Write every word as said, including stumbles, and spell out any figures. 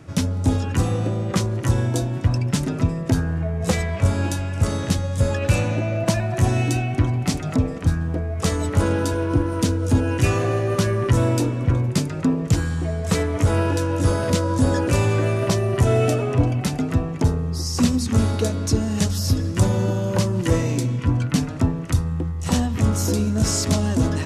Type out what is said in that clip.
Seen a smiling